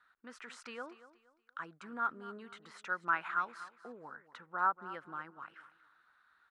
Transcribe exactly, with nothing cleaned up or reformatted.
Mister Steele, I do not mean you to disturb my house or to rob me of my wife.